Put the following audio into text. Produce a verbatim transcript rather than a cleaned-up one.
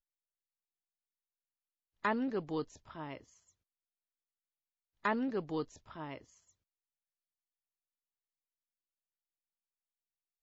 Angebotspreis, Angebotspreis.